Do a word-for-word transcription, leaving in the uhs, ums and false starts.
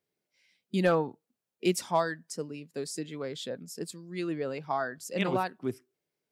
you know, it's hard to leave those situations. It's really, really hard. And you know, a lot with, with